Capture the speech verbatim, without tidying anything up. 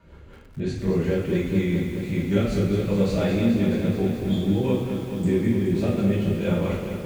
Nesse projeto aí que, que graças a Deus estava saindo, e daqui a pouco pulou, devido exatamente ao trabalho